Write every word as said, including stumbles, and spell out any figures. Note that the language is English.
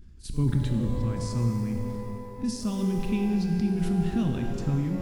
Spoken to replied sullenly, "This Solomon Kane is a demon from hell, I tell you.